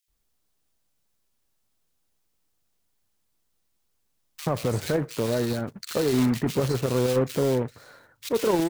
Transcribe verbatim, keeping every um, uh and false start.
Ah, perfecto, vaya. Oye, y tipo has desarrollado otro, otro